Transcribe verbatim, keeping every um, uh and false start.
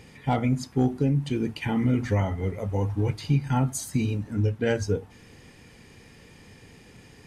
having spoken to the camel-driver about what he had seen in the desert.